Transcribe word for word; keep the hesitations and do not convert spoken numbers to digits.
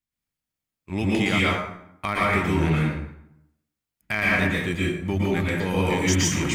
Lukija Ari Turunen. Äänitetty Booknet Oy Studio.